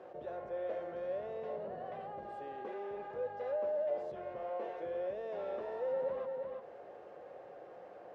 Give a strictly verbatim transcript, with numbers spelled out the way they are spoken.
Bien t'aimer, s'il peut te supporter.